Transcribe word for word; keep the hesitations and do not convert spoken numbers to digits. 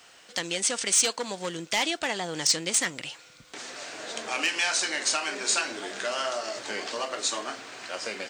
También se ofreció como voluntario para la donación de sangre. A mí me hacen examen de sangre, cada, como toda persona.